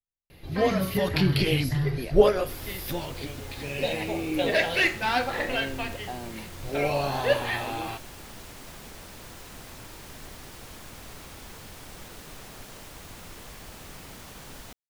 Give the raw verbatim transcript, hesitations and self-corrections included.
What a fucking game! What a fucking game! Wow!